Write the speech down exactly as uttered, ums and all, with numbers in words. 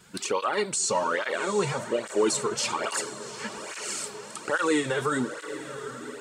the child. I am sorry, I, I only have one voice for a child. Apparently in every